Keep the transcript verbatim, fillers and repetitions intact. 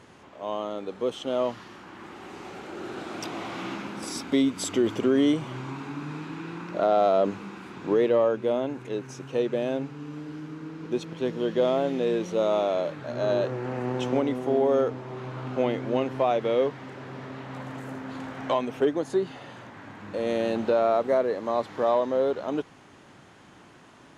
on the Bushnell Speedster three um, radar gun. It's a K-band. This particular gun is uh, at twenty-four point one five zero on the frequency, and uh, I've got it in miles per hour mode. I'm just